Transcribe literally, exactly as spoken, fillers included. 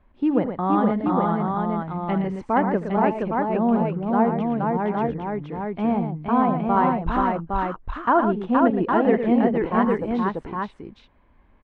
He went on and on and on, and the spark of light kept growing larger, larger, larger, and by and by, by, by, out he came at the other end of the passage.